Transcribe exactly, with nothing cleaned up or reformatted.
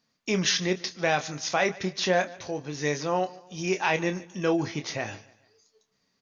Im Schnitt werfen zwei Pitcher pro Saison je einen No-Hitter.